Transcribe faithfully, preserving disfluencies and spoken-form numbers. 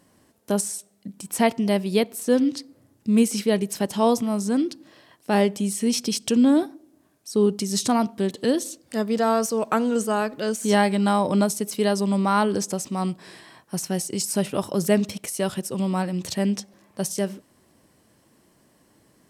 dass die Zeit, in der wir jetzt sind, mäßig wieder die zweitausender sind, weil die richtig dünne so dieses Standardbild ist. Ja, wieder so angesagt ist. Ja, genau. Und dass jetzt wieder so normal ist, dass man, was weiß ich, zum Beispiel auch Ozempic ist ja auch jetzt unnormal im Trend, dass die ja